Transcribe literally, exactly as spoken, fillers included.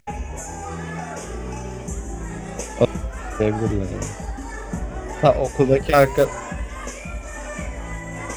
Diyebilirler yani. Ha okuldaki arka